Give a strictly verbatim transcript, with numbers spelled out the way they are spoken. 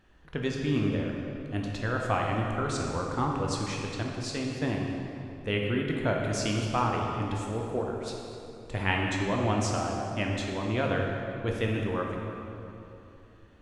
of his being there, and to terrify any person or accomplice who should attempt the same thing, they agreed to cut Cassim's body into four quarters, to hang two on one side and two on the other within the door of the